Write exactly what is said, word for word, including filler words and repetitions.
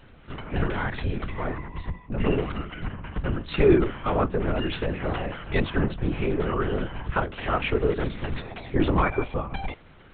Number two, I want them to understand how instruments behave in order to how to capture those instruments. Here's a microphone.